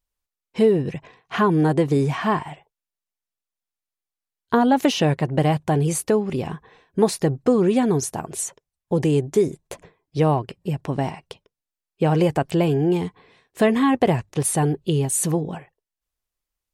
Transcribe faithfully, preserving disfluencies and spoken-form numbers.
Hur hamnade vi här? Alla försök att berätta en historia måste börja någonstans, och det är dit jag är på väg. Jag har letat länge, för den här berättelsen är svår.